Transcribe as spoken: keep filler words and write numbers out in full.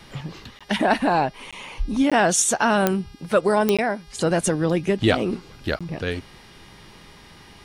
Yes, um, but we're on the air, so that's a really good yeah. thing. Yeah, yeah. They